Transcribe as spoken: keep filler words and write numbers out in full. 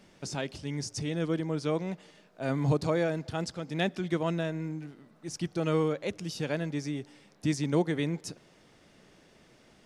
Cycling-Szene, würde ich mal sagen. Ähm, hat heuer ein Transcontinental gewonnen. Es gibt da noch etliche Rennen, die sie, die sie noch gewinnt.